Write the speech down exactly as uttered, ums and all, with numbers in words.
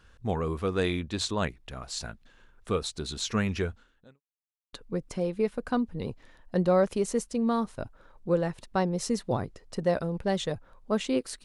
Moreover, they disliked Arsène, first as a stranger, and with Tavia for company and Dorothy assisting Martha, were left by Missus White to their own pleasure, while she excused